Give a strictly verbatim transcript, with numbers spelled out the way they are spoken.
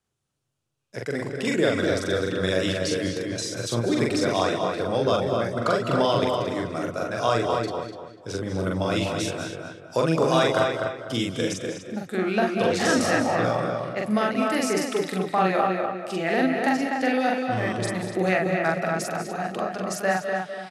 ehkä niin kirjaimellisesti jotenkin meidän ihmisen ytimessä. Että se on kuitenkin se aivot. Ja me, ollaan, me kaikki maalikot ymmärtää ne aivot ja se millainen maa ihmisenä. On niin kuin aika kiinteästi. No kyllä, ihan se on. Että mä oon itse siis tutkinut paljon kielen käsittelyä, erityisesti niin puheen ymmärtämistä ja puheen tuottamista. Ja